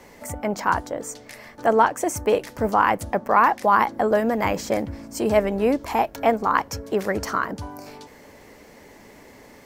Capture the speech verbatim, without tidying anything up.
and charges. The Luxor Spec provides a bright white illumination so you have a new pack and light every time.